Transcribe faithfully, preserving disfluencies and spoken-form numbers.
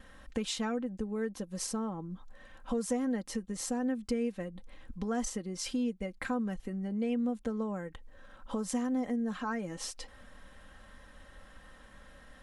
They shouted the words of a psalm, Hosanna to the Son of David, blessed is he that cometh in the name of the Lord, Hosanna in the highest.